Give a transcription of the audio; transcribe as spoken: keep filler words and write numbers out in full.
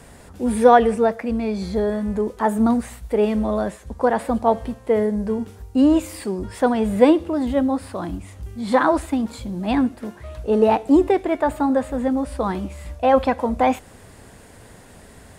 os olhos lacrimejando, as mãos trêmulas, o coração palpitando. Isso são exemplos de emoções. Já o sentimento, ele é a interpretação dessas emoções. É o que acontece